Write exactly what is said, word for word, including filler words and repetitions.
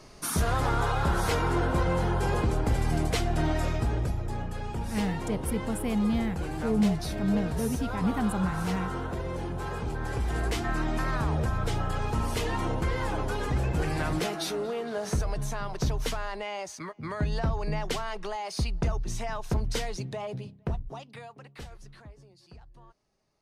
เจ็ดสิบเปอร์เซ็นต์ เนี่ยคุมกำเนิดด้วยวิธีการที่ทันสมัยนะคะYou in the summertime with your fine ass Merlot in that wine glass She dope as hell from Jersey, baby White girl but the curves are crazy and she up on